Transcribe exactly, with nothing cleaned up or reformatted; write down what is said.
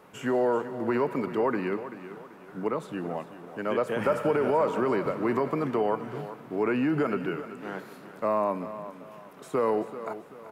Your, we opened the door to you. What else do you want? You know, that's, that's what it was, really. That we've opened the door. What are you going to do? Um, so